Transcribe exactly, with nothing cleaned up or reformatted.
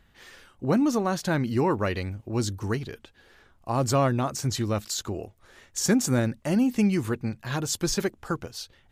When was the last time your writing was graded? Odds are not since you left school. Since then, anything you've written had a specific purpose,